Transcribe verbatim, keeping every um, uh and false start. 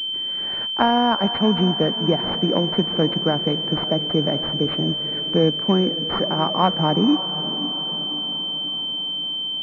Uh, I told you that, yes, the Altered Photographic Perspective exhibition, the Point uh, Art Party